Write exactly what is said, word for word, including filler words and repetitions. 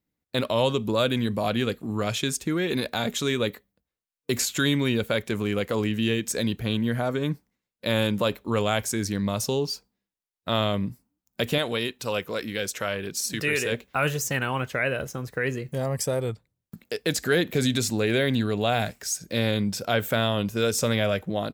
and all the blood in your body like rushes to it, and it actually like extremely effectively like alleviates any pain you're having and like relaxes your muscles. Um, I can't wait to like let you guys try it. It's super Dude, sick. I was just saying I want to try that. It sounds crazy. Yeah, I'm excited. It's great because you just lay there and you relax, and I've found that's something I like want